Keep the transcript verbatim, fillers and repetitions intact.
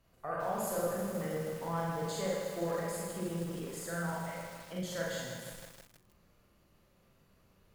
are also implemented on the chip for executing the external instructions.